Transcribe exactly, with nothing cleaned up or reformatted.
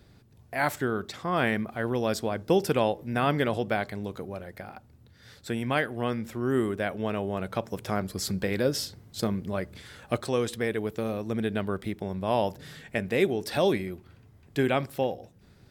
after time, I realized, well, I built it all. Now I'm going to hold back and look at what I got. So you might run through that one oh one a couple of times with some betas, some like a closed beta with a limited number of people involved, and they will tell you, dude, I'm full.